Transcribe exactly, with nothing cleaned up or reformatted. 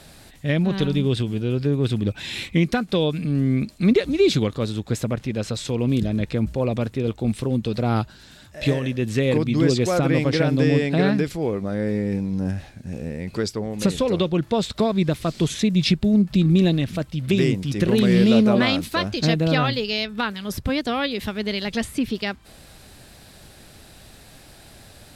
Eh, mo mm. te lo dico subito, te lo dico subito. E intanto mh, mi, mi dici qualcosa su questa partita Sassuolo-Milan, che è un po' la partita del confronto tra Pioli, De Zerbi, due, due che stanno in facendo grande, mo- in grande eh? forma in, in questo momento. Sassuolo dopo il post-Covid ha fatto sedici punti, il Milan ne ha fatti venti, tre meno. Ma infatti c'è eh, Pioli che va nello spogliatoio e fa vedere la classifica